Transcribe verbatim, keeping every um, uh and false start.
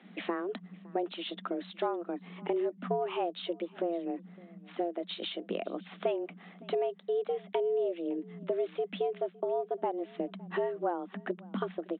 He found when she should grow stronger, and her poor head should be clearer, so that she should be able to think, to make Edith and Miriam the recipients of all the benefit her wealth could possibly